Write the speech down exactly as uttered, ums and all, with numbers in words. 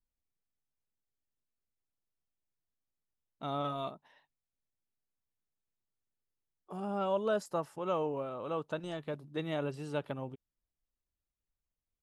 آه آه والله يا اسطى، في اولى و- اولى وتانية كانت الدنيا لذيذه، كانوا